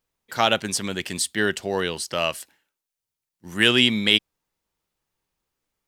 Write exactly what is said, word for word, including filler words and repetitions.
caught up in some of the conspiratorial stuff really make